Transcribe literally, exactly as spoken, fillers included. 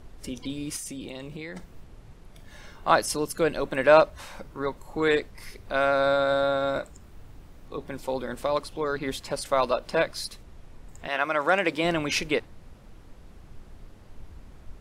the D C N here. Alright, so let's go ahead and open it up real quick. Uh, open folder in File Explorer. Here's test file.txt. And I'm going to run it again and we should get